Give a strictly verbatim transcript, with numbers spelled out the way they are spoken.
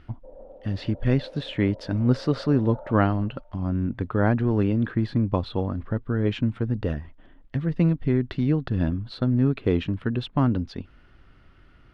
as he paced the streets and listlessly looked round on the gradually increasing bustle and preparation for the day, everything appeared to yield to him some new occasion for despondency.